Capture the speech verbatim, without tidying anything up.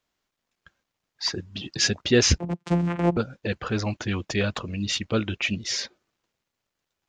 Cette pièce est présentée au théâtre municipal de Tunis.